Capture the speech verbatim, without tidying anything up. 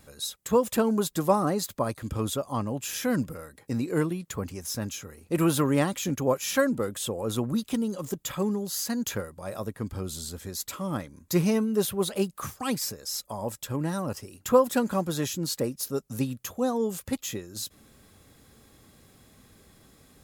twelve-tone was devised by composer Arnold Schoenberg in the early twentieth century. It was a reaction to what Schoenberg saw as a weakening of the tonal center by other composers of his time. To him, this was a crisis of tonality. twelve-tone composition states that the twelve pitches